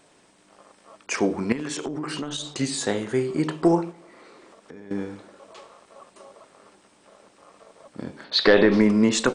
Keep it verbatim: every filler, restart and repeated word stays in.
To Niels Olseners, de sad ved et bord. Øh. Skatteminister